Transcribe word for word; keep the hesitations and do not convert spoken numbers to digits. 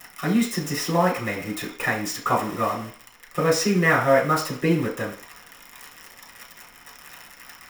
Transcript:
I used to dislike men who took canes to Covent Garden, but I see now how it must have been with them.